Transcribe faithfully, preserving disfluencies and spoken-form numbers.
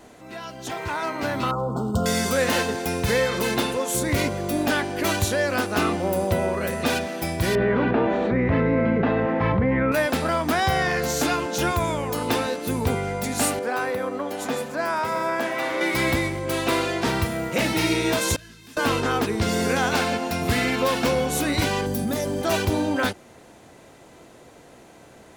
Viaggio alle Maldive per un po' sì, una crociera d'amore per un po' sì, mille promesse al giorno e tu ci stai o non ci stai, ed io senza una lira vivo così, metto una